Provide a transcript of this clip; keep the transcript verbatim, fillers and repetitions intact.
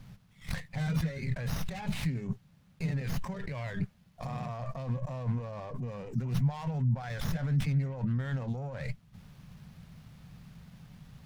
has a, a statue in its courtyard uh, of, of uh, uh, that was modeled by a seventeen-year-old Myrna Loy.